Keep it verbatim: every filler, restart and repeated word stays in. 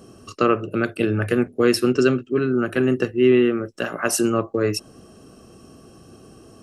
تختار الأماكن المكان الكويس، وأنت زي ما بتقول المكان اللي أنت فيه مرتاح وحاسس إن هو كويس.